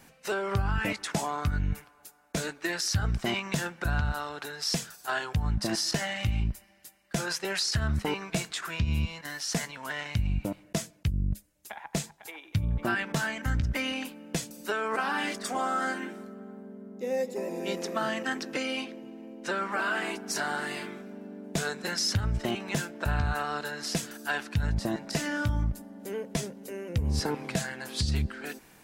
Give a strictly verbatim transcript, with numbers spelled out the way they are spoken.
the right one, but there's something about us I want to say, 'cause there's something between us anyway. I might not be the right one, it might not be the right time, but there's something about us I've got to do, some kind of secret